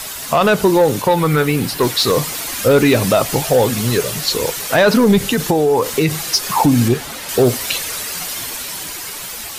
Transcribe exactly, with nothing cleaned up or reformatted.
Han är på gång, kommer med vinst också. Örjan där på Hagmyren. Så nej, jag tror mycket på ett sju och